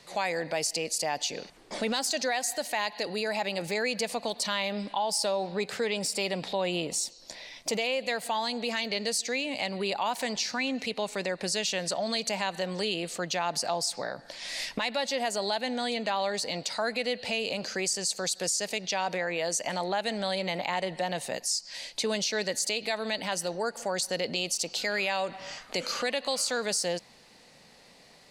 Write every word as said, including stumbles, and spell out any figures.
required by state statute. We must address the fact that we are having a very difficult time also recruiting state employees. Today, they're falling behind industry, and we often train people for their positions only to have them leave for jobs elsewhere. My budget has eleven million dollars in targeted pay increases for specific job areas and eleven million dollars in added benefits to ensure that state government has the workforce that it needs to carry out the critical services